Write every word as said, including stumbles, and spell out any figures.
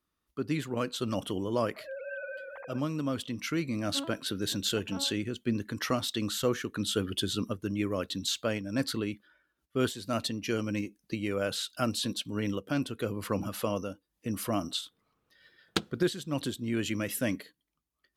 But these rights are not all alike. Among the most intriguing aspects of this insurgency has been the contrasting social conservatism of the new right in Spain and Italy versus that in Germany, the U S, and since Marine Le Pen took over from her father, in France. But this is not as new as you may think.